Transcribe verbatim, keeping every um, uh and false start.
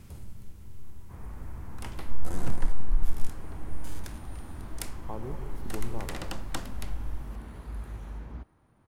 아니, 못 나가.